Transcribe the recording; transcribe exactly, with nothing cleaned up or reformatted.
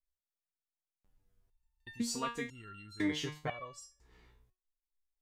If you select a gear using the shift paddles,